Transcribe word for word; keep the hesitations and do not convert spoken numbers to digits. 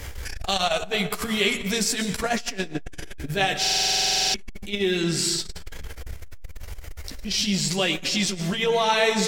Uh, they create this impression that she is, she's like, she's realized